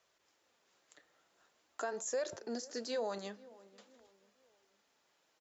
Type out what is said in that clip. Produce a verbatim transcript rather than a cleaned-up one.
концерт на стадионе